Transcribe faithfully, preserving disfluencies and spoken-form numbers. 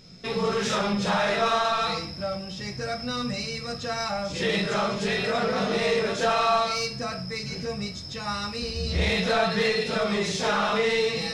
पुरुषं चैव क्षेत्रं क्षेत्रज्ञमेव च क्षेत्रं क्षेत्रज्ञमेव च एतद् वेदितुमिच्छामि एतद् वेदितुमिच्छामि